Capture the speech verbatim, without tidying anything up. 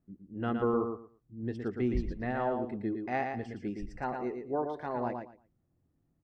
number Mister Beast, but now we can do at Mister Beast. It's kind of, it works kind of like